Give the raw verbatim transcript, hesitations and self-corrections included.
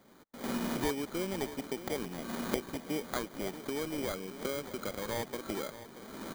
Debutó en el equipo Colón, equipo al que estuvo ligado toda su carrera deportiva.